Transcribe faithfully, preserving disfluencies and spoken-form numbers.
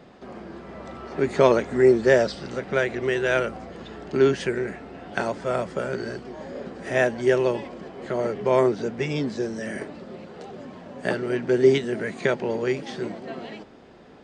We call it green dust. It looked like it made out of looser alfalfa that had yellow bonds of beans in there. And we'd been eating it for a couple of weeks, and